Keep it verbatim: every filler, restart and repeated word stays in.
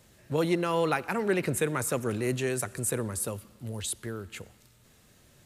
Well, you know, like, I don't really consider myself religious. I consider myself more spiritual.